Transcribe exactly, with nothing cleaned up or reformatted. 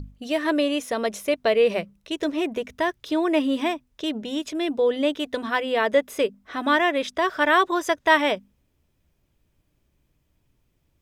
यह मेरी समझ से परे है कि तुम्हें दिखता क्यों नहीं है कि बीच में बोलने की तुम्हारी आदत से हमारा रिश्ता खराब हो सकता है।